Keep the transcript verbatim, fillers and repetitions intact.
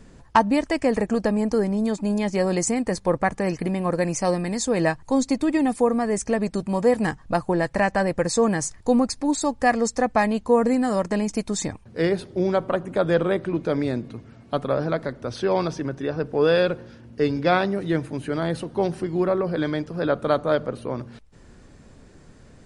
Advierte que el reclutamiento de niños, niñas y adolescentes por parte del crimen organizado en Venezuela constituye una forma de esclavitud moderna bajo la trata de personas, como expuso Carlos Trapani, coordinador de la institución. Es una práctica de reclutamiento a través de la captación, asimetrías de poder, engaño, y en función a eso configura los elementos de la trata de personas.